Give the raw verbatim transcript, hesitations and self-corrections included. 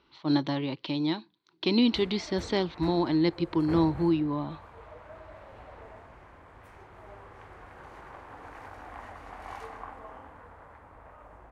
for Nadharia Kenya. Can you introduce yourself more and let people know who you are?